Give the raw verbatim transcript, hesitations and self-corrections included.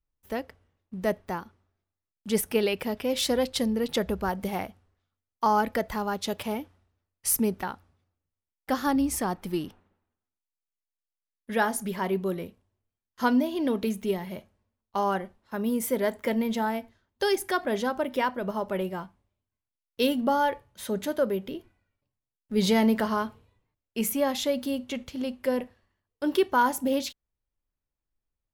पुस्तक दत्ता, जिसके लेखक है शरत चंद्र चट्टोपाध्याय और कथावाचक है स्मिता। कहानी सातवीं। रास बिहारी बोले, हमने ही नोटिस दिया है और हम ही इसे रद्द करने जाएं तो इसका प्रजा पर क्या प्रभाव पड़ेगा? एक बार सोचो तो बेटी। विजया ने कहा। इसी आशय की एक चिट्ठी लिखकर उनके पास भेज